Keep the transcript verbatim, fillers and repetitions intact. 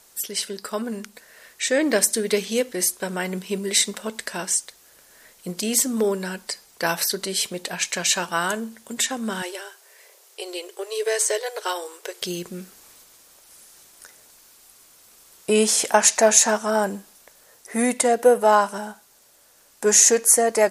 Herzlich willkommen. Schön, dass du wieder hier bist bei meinem himmlischen Podcast. In diesem Monat darfst du dich mit Ashtascharan und Shamaya in den universellen Raum begeben. Ich, Ashtascharan, Hüter, Bewahrer, Beschützer der